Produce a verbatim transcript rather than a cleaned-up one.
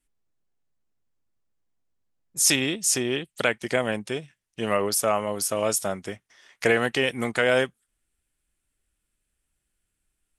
Sí, sí, prácticamente. Y me ha gustado, me ha gustado bastante. Créeme que nunca había...